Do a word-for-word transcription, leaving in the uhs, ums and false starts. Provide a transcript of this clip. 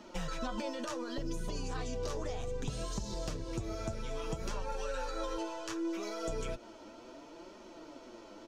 Now bend it over, let me see how you throw that, bitch. You ever fuck with her?